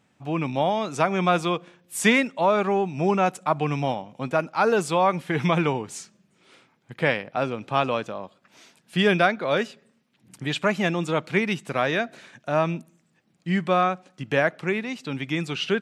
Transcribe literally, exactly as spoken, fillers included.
Abonnement, sagen wir mal so zehn Euro Monatsabonnement und dann alle Sorgen für immer los. Okay, also ein paar Leute auch. Vielen Dank euch. Wir sprechen ja in unserer Predigtreihe ähm, über die Bergpredigt und wir gehen so Schritt